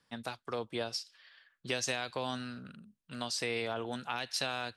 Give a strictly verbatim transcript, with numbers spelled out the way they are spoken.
herramientas propias, ya sea con, no sé, algún hacha